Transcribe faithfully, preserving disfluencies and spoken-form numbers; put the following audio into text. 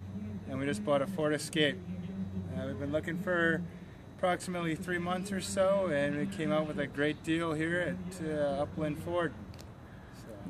and we just bought a Ford Escape. Uh, we've been looking for approximately three months or so, and we came out with a great deal here at uh, Upland Ford. So.